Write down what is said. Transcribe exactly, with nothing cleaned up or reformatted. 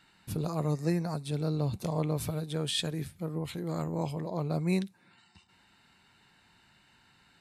في الأراضين عجل الله تعالى فرجه الشريف بالروح وأرواح العالمين.